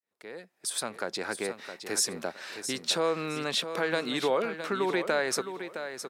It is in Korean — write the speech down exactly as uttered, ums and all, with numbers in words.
수상까지 하게 됐습니다. 이천십팔 년 일월 플로리다에서